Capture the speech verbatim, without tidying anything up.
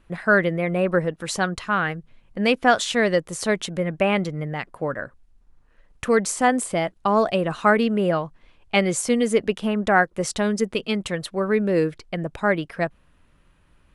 heard in their neighborhood for some time, and they felt sure that the search had been abandoned in that quarter. Towards sunset, all ate a hearty meal, and as soon as it became dark, the stones at the entrance were removed, and the party crept